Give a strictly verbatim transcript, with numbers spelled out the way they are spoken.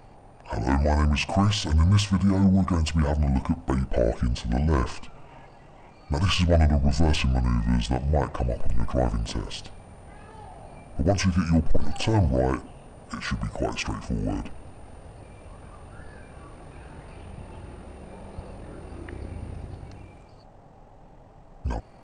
Hello, my name is Chris, and in this video we're going to be having a look at bay parking to the left. Now this is one of the reversing manoeuvres that might come up on your driving test. But once you get your point of turn right, it should be quite straightforward.